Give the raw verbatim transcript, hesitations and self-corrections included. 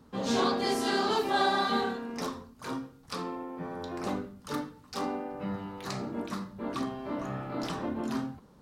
Chantez ce refrain.